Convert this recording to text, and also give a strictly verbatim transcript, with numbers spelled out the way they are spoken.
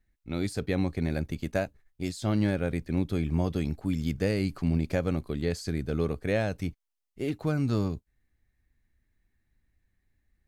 Noi sappiamo che nell'antichità il sogno era ritenuto il modo in cui gli dei comunicavano con gli esseri da loro creati, e quando